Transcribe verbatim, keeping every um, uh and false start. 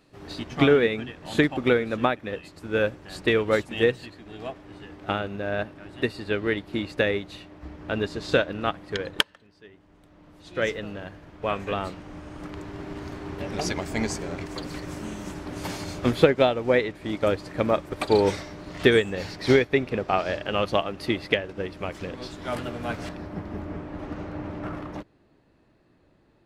gluing, super gluing the magnets to the steel rotor disc, and uh, this is a really key stage, and there's a certain knack to it, as you can see, straight in there, wham blam. I'm going to stick my fingers together. I'm so glad I waited for you guys to come up before doing this, because we were thinking about it and I was like, I'm too scared of those magnets. Grab another magnet.